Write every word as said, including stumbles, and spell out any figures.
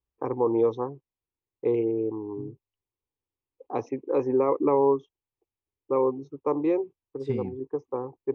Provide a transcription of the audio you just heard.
armoniosa. em, así, así la, la voz, la voz no está tan bien, pero si la Sí, música está,